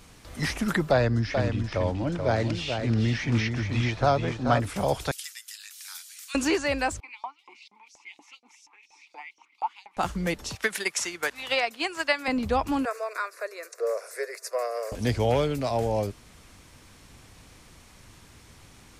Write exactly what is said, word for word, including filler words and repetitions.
Ich drücke bei München die Daumen, weil ich in München studiert habe und meine Frau auch da kennengelernt habe. Und Sie sehen das genauso? Ich muss ja sonst vielleicht einfach mit. Ich bin flexibel. Wie reagieren Sie denn, wenn die Dortmunder morgen Abend verlieren? Da werde ich zwar nicht heulen, aber